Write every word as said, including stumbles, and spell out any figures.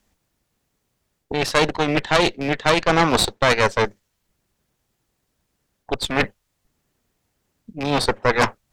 ये शायद कोई मिठाई मिठाई का नाम हो सकता है क्या शायद? कुछ मिठ नहीं हो सकता क्या?